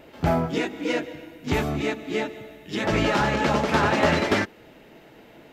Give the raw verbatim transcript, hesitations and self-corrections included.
Yip, yip, yip, yip, yip, yippee-i-yo-ki-yay.